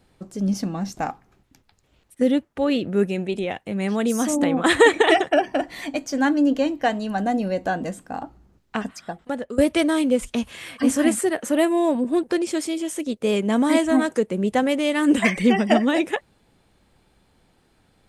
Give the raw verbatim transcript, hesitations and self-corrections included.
こっちにしました。鶴っぽいブーゲンビリア。え、メモりました、今。そう。え、ちなみに玄関に今何植えたんですか？あ、鉢か。まだ植えてないんです。え、え、はいはい。それすら、それももう本当に初心者すぎて、名前じゃはいはい。なくて見た目で選んだんで、今名前が